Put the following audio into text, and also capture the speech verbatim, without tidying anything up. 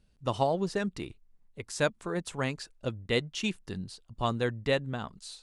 The hall was empty, except for its ranks of dead chieftains upon their dead mounts.